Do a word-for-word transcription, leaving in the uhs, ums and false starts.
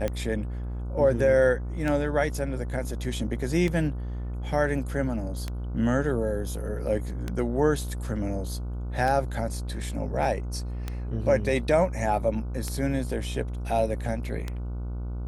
protection or mm-hmm. their, you know, their rights under the Constitution, because even hardened criminals, murderers, or like the worst criminals have constitutional rights, mm-hmm. but they don't have them as soon as they're shipped out of the country.